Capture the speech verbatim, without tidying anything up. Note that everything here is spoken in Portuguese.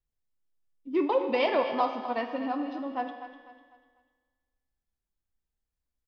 De bombeiro? Nossa, parece realmente não tá.